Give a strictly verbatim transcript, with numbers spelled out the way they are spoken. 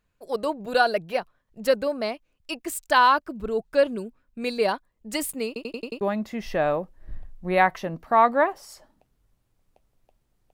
ਉਦੋਂ ਬੁਰਾ ਲੱਗਿਆ ਜਦੋਂ ਮੈਂ ਇੱਕ ਸਟਾਕ ਬ੍ਰੋਕਰ ਨੂੰ ਮਿਲਿਆ ਜਿਸ ਨੇ Going to show reaction progress